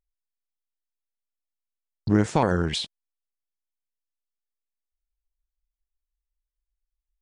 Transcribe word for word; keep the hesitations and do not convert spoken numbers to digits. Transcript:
refers,